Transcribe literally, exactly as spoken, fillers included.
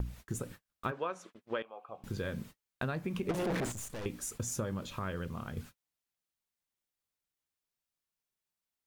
because like, I was way more confident, and I think it is because the stakes are so much higher in life.